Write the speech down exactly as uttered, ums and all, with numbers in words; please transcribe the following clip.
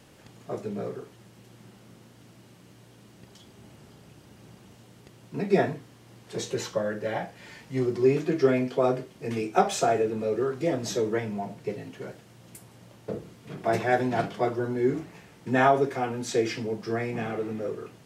of the motor. And again, just discard that. You would leave the drain plug in the upside of the motor, again, so rain won't get into it. By having that plug removed, now the condensation will drain out of the motor.